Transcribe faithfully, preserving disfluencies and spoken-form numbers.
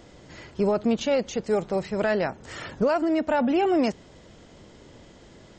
Его отмечают четвёртого февраля. Главными проблемами